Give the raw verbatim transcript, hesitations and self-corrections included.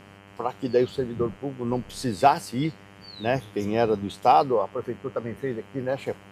para que daí o servidor público não precisasse ir, né? Quem era do Estado, a Prefeitura também fez aqui, né, chefe?